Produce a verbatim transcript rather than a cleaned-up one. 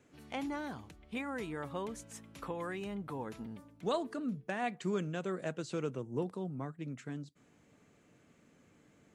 And now, here are your hosts, Corey and Gordon. Welcome back to another episode of the Local Marketing Trends